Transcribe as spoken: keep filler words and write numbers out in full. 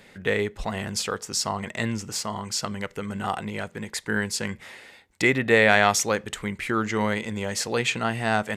Day plan starts the song and ends the song, summing up the monotony I've been experiencing. Day to day, I oscillate between pure joy in the isolation I have and